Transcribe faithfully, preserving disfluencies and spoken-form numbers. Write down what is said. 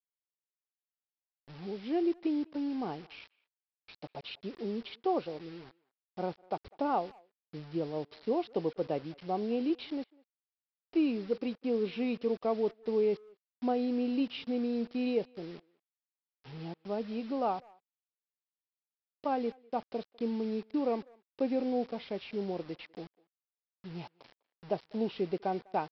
Неужели ты не понимаешь, что почти уничтожил меня, растоптал, сделал все, чтобы подавить во мне личность? Ты запретил жить, руководствуясь моими личными интересами. Не отводи глаз. Палец с авторским маникюром повернул кошачью мордочку. Нет, дослушай до конца.